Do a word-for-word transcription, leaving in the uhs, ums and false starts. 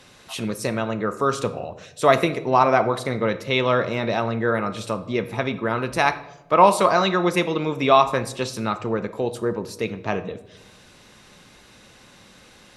with Sam Ehlinger, first of all. So I think a lot of that work's going to go to Taylor and Ehlinger, and I'll just I'll be a heavy ground attack. But also, Ehlinger was able to move the offense just enough to where the Colts were able to stay competitive.